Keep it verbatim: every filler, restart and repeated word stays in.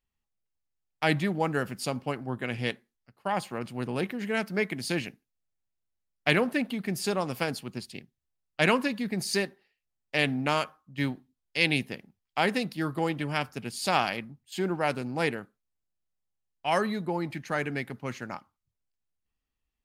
I do wonder if at some point we're going to hit a crossroads where the Lakers are going to have to make a decision. I don't think you can sit on the fence with this team. I don't think you can sit and not do anything. I think you're going to have to decide sooner rather than later, are you going to try to make a push or not?